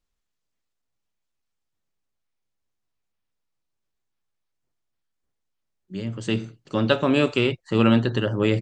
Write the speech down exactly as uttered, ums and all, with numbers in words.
Bien, José, contá conmigo que seguramente te las voy a